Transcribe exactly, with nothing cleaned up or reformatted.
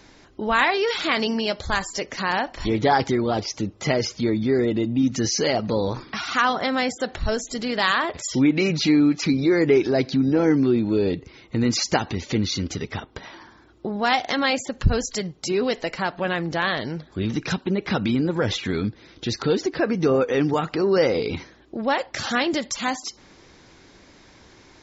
Why are you handing me a plastic cup? Your doctor wants to test your urine and needs a sample. How am I supposed to do that? We need you to urinate like you normally would, and then stop and finish into the cup. What am I supposed to do with the cup when I'm done? Leave the cup in the cubby in the restroom. Just close the cubby door and walk away. What kind of test...